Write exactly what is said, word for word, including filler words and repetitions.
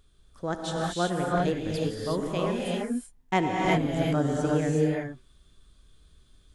Clutched the fluttering papers with both hands, and the pen was above his ear.